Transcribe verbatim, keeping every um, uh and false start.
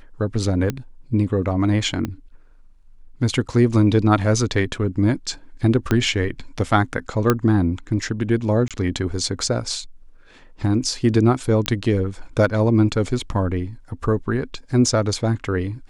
represented Negro domination. Mister Cleveland did not hesitate to admit and appreciate the fact that colored men contributed largely to his success. Hence, he did not fail to give that element of his party appropriate and satisfactory